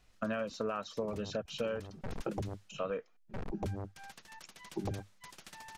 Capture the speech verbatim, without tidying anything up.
I know it's the last floor of this episode, but sod it.